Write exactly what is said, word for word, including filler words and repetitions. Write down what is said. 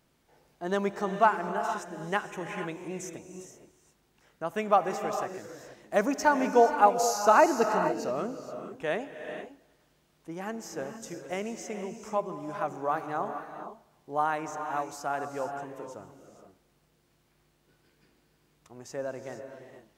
And then we come back. I mean, that's just the natural human instinct. Now think about this for a second. Every time we go outside of the comfort zone, okay, the answer to any single problem you have right now lies outside of your comfort zone. I'm going to say that again.